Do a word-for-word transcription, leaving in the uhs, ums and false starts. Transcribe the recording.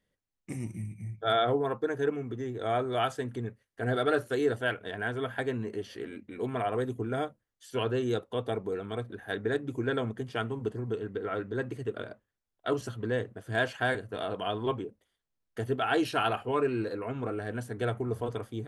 فهو ربنا كرمهم بدي، قال عسى يمكن كان هيبقى بلد فقيره فعلا. يعني عايز اقول لك حاجه، ان الش- الامه العربيه دي كلها، السعوديه بقطر بالامارات، الح- البلاد دي كلها لو ما كانش عندهم بترول، ب- البلاد دي كانت هتبقى اوسخ بلاد، ما فيهاش حاجه، هتبقى على الابيض. كانت تبقى عايشه على حوار ال- العمره اللي الناس هتجيلها كل فتره فيها.